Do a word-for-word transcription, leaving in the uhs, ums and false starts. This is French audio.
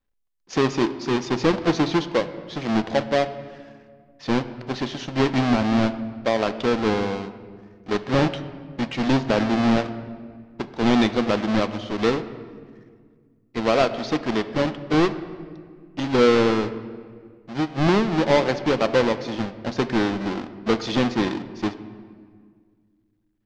C'est un processus, quoi. Si je ne me trompe pas, c'est un processus ou bien une manière par laquelle euh, les plantes utilisent la lumière. Prenons un exemple, la lumière du soleil. Et voilà, tu sais que les plantes, eux, ils, euh, nous, nous, on respire d'abord l'oxygène. On sait que l'oxygène, c'est